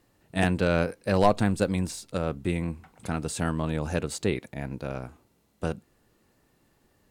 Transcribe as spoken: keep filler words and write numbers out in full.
And uh, a lot of times that means uh, being kind of the ceremonial head of state. And uh, but